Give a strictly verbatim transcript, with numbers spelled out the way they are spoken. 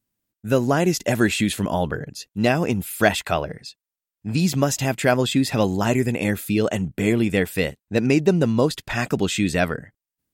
The lightest ever shoes from Allbirds, now in fresh colors. These must-have travel shoes have a lighter-than-air feel and barely their fit that made them the most packable shoes ever.